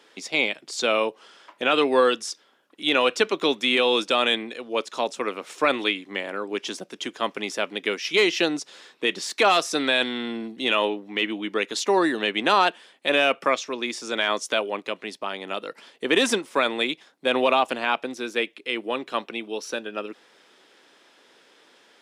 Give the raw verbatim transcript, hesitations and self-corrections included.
his hand. So, in other words, you know, a typical deal is done in what's called sort of a friendly manner, which is that the two companies have negotiations, they discuss, and then, you know, maybe we break a story or maybe not, and a press release is announced that one company's buying another. If it isn't friendly, then what often happens is a, a one company will send another